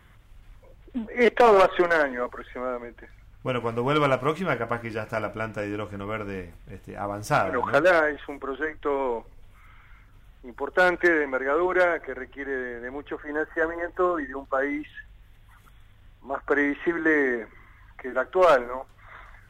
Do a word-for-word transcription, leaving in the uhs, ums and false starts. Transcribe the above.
He estado hace un año aproximadamente. Bueno, cuando vuelva la próxima, capaz que ya está la planta de hidrógeno verde este, avanzada. Bueno, ojalá, ¿no? Es un proyecto importante, de envergadura, que requiere de, de mucho financiamiento y de un país más previsible que el actual, ¿no?